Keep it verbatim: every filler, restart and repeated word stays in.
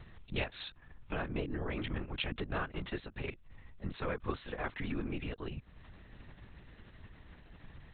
Yes, but I made an arrangement which I did not anticipate, and so I posted after you immediately.